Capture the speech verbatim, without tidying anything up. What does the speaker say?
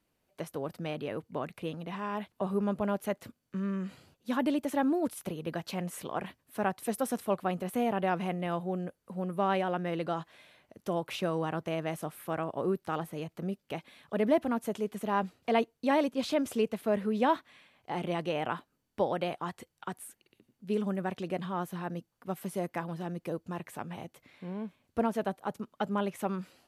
jättestort medieuppbåd kring det här. Och hur man på något sätt... Mm, jag hade lite sådär motstridiga känslor. För att förstås att folk var intresserade av henne och hon, hon var i alla möjliga talkshower och tv-soffor och, och uttalade sig jättemycket. Och det blev på något sätt lite sådär... Eller jag, är lite, jag skäms lite för hur jag reagerar på det. Att, att vill hon verkligen ha så här mycket... Vad försöker hon så här mycket uppmärksamhet? Mm. På något sätt att, att, att man liksom...